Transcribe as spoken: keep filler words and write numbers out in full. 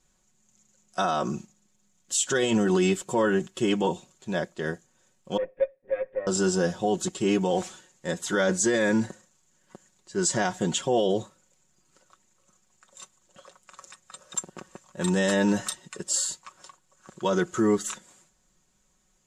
um, strain relief corded cable connector. What that does is it holds a cable and it threads in to this half inch hole, and then it's weatherproof